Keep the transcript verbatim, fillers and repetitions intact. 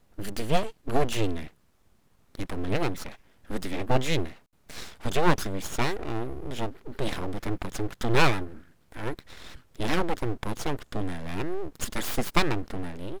W dwie godziny. Nie pomyliłem się. W dwie godziny. Chodziło oczywiście, że jechałby ten pociąg tunelem, tak? Jechałby ten pociąg tunelem, czy też systemem tuneli,